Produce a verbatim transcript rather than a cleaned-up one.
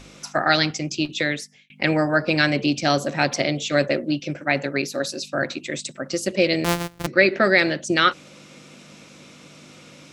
for Arlington teachers, and we're working on the details of how to ensure that we can provide the resources for our teachers to participate in a great program that's not